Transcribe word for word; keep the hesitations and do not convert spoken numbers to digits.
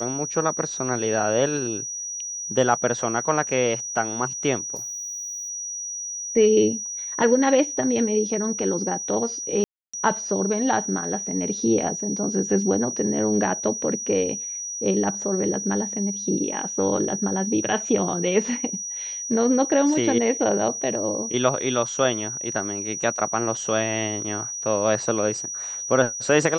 mucho la personalidad del, de la persona con la que están más tiempo. Sí, alguna vez también me dijeron que los gatos eh, absorben las malas energías, entonces es bueno tener un gato porque él absorbe las malas energías o las malas vibraciones. No, no creo mucho en Sí, eso, ¿no? Pero y los, y los sueños, y también que, que atrapan los sueños, todo eso lo dicen. Por eso dice que